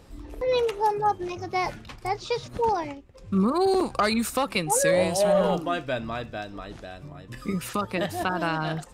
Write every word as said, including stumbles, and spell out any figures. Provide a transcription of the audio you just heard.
I didn't even come up, nigga. That that's just four. Move! Are you fucking serious right now? Oh, my bad, my bad, my bad, my bad. You fucking fat ass.